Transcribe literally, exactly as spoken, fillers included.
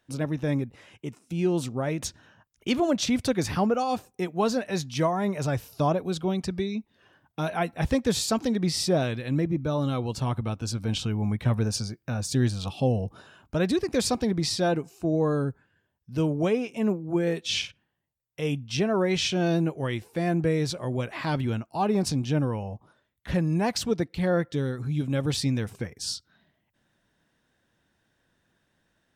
and everything. It, it feels right. Even when Chief took his helmet off, it wasn't as jarring as I thought it was going to be. Uh, I, I think there's something to be said, and maybe Bell and I will talk about this eventually when we cover this as a uh, series as a whole. But I do think there's something to be said for the way in which a generation or a fan base or what have you, an audience in general, connects with a character who you've never seen their face.